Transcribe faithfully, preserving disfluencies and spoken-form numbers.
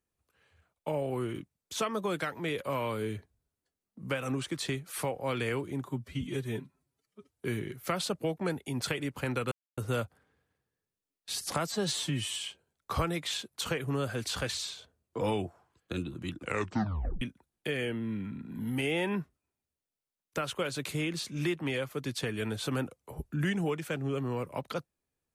Og øh, så er man gået i gang med, at, øh, hvad der nu skal til for at lave en kopi af den. Øh, først så brugte man en tre D-printer, der hedder Stratasys Connex tre hundrede og halvtreds. Åh, oh, den lyder vild. vild. Øhm, men der skulle altså kæles lidt mere for detaljerne, så man lynhurtigt fandt ud af, at man måtte opgradere